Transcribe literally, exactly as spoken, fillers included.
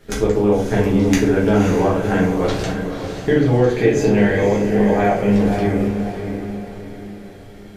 Slip a little penny because I've done it a lot of times, but here's the worst case scenario. What will happen if you